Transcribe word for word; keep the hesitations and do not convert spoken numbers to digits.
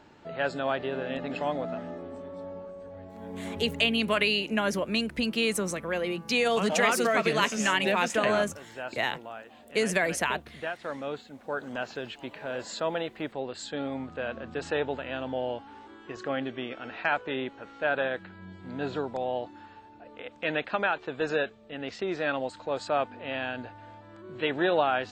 He has no idea that anything's wrong with him. If anybody knows what Mink Pink is, it was like a really big deal. The dress was probably like ninety-five dollars. Yeah, it was very sad. That's our most important message, because so many people assume that a disabled animal is going to be unhappy, pathetic, miserable, and they come out to visit and they see these animals close up and they realize